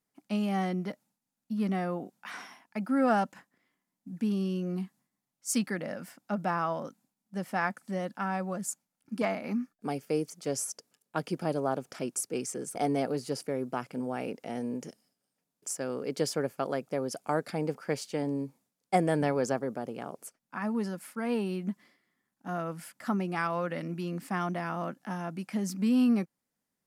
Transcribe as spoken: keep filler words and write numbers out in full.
And, you know, I grew up being secretive about the fact that I was gay. My faith just occupied a lot of tight spaces, and it was just very black and white. And so it just sort of felt like there was our kind of Christian, and then there was everybody else. I was afraid of coming out and being found out uh, because being a